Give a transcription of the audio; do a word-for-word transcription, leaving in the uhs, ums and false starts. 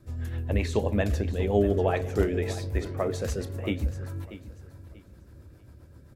And he sort of mentored me all the way through this, this process as he